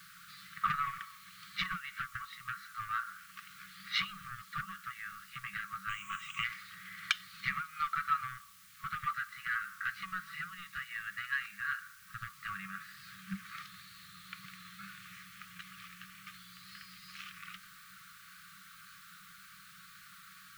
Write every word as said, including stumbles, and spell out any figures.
この千鳥と申しますのは、芯を研ぐという意味がございまして、自分の方の子供たちが勝ちますようにという願いがこもっております。